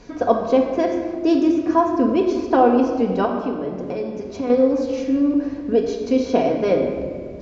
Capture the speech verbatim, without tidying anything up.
objectives, they discussed which stories to document and the channels through which to share them.